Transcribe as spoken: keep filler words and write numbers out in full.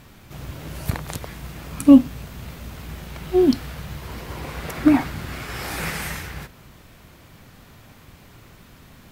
Hey. Hey. Come here.